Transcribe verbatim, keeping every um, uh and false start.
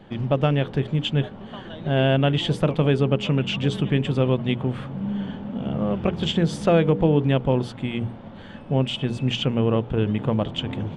W badaniach technicznych na liście startowej zobaczymy trzydziestu pięciu zawodników no, praktycznie z całego południa Polski, łącznie z mistrzem Europy Miką Marczykiem.